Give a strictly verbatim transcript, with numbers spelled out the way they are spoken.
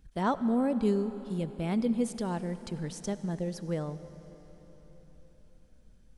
Without more ado, he abandoned his daughter to her stepmother's will.